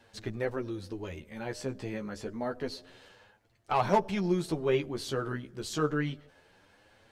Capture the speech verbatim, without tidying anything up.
could never lose the weight. And I said to him, I said, Marcus, I'll help you lose the weight with surgery. The surgery